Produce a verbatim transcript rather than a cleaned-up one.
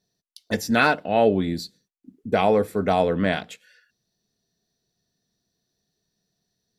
It's not always dollar for dollar match.